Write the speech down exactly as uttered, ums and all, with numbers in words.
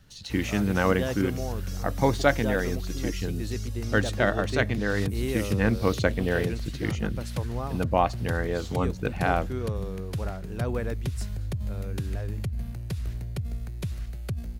institutions, and I would include our post-secondary institutions, or our, our secondary institution and post-secondary institution in the Boston area as ones that have